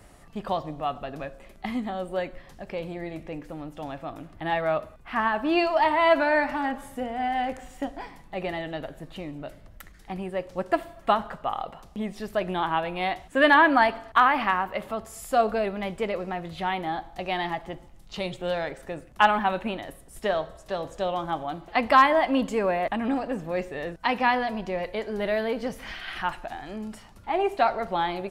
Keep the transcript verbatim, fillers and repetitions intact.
He calls me Bob, by the way. And I was like, okay, he really thinks someone stole my phone. And I wrote, have you ever had sex? Again, I don't know if that's a tune, but. And he's like, what the fuck, Bob? He's just like not having it. So then I'm like, I have. It felt so good when I did it with my vagina. Again, I had to change the lyrics because I don't have a penis. Still, still, still don't have one. A guy let me do it. I don't know what this voice is. A guy let me do it. It literally just happened. And he stopped replying